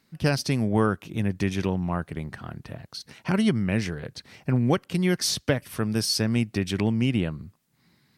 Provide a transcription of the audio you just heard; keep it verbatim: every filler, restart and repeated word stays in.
podcasting work in a digital marketing context? How do you measure it? And what can you expect from this semi-digital medium?